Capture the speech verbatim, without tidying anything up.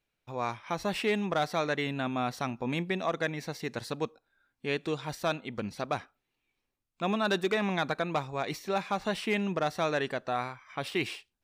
bahwa Hasashin berasal dari nama sang pemimpin organisasi tersebut, yaitu Hasan ibn Sabah. Namun ada juga yang mengatakan bahwa istilah Hasashin berasal dari kata hashish,